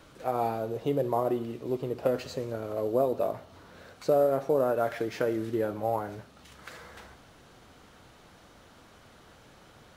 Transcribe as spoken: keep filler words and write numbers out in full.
uh, him and Marty looking at purchasing a welder. So I thought I'd actually show you a video of mine.